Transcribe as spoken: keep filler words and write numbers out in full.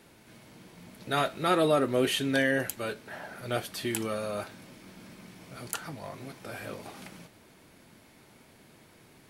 Not not a lot of motion there, but enough to, uh, oh come on, what the hell?